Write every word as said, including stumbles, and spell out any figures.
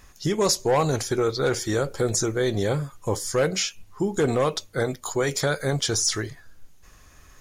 He was born in Philadelphia, Pennsylvania, of French, Huguenot, and Quaker ancestry.